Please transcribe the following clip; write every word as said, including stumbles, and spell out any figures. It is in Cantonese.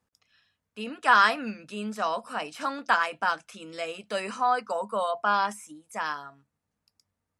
點解唔見咗葵涌大白田里對開嗰個巴士站